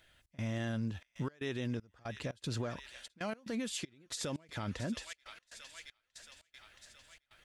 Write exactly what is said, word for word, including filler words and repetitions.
and read it into the podcast as well. Now, I don't think it's cheating. It's still my content.